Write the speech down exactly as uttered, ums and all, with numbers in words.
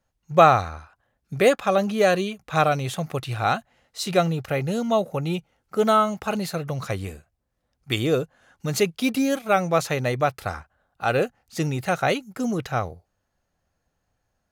बा! बे फालांगियारि भारानि सम्पथिहा सिगांनिफ्रायनो मावख'नि गोनां फार्निचार दंखायो। बेयो मोनसे गिदिर रां बासायनाय बाथ्रा आरो जोंनि थाखाय गोमोथाव।